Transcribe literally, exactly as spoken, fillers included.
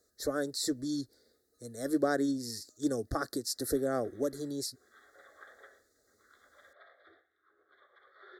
trying to be in everybody's, you know, pockets to figure out what he needs to